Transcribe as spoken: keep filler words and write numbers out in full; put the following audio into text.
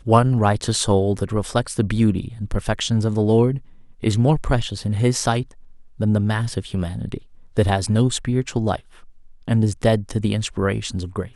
One righteous soul that reflects the beauty and perfections of the Lord is more precious in His sight than the mass of humanity that has no spiritual life and is dead to the inspirations of grace.